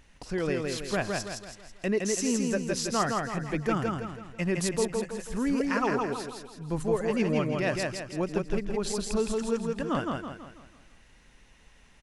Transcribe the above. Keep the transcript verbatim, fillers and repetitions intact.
clearly expressed, and it seemed that the Snark had begun and had spoken three hours before anyone guessed what the pig was supposed to have done.